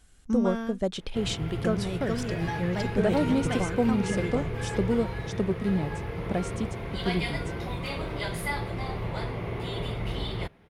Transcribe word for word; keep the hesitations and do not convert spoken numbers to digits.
The work of vegetation begins first in the purity of the Давай вместе вспомним все то, что было, чтобы принять, простить и полюбить.